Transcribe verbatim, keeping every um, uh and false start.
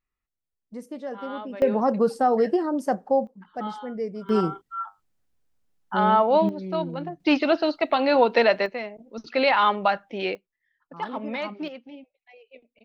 जिसके चलते वो हाँ भाई, टीचर बहुत उसके गुस्सा हो गई थी, हम सबको हाँ, पनिशमेंट दे दी थी। हाँ, हाँ, वो तो हम्म। मतलब टीचरों से उसके पंगे होते रहते थे, उसके लिए आम बात थी ये। अच्छा, हाँ हम लेकिन में अब इतनी इतनी